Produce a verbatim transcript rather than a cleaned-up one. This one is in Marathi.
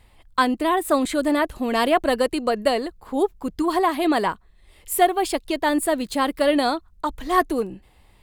अंतराळ संशोधनात होणाऱ्या प्रगतीबद्दल खूप कुतूहल आहे मला! सर्व शक्यतांचा विचार करणं अफलातून.